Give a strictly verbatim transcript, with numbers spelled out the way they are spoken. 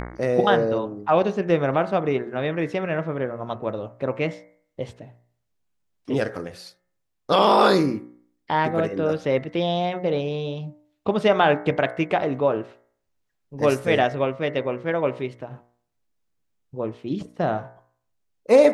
¿Cuándo? Eh, Agosto, septiembre, marzo, abril, noviembre, diciembre, enero, febrero, no me acuerdo. Creo que es este. Sí. Miércoles. ¡Ay! Estoy Agosto, perdiendo. septiembre. ¿Cómo se llama el que practica el golf? Golferas, Este. golfete, golfero, golfista. Golfista. ¡Eh!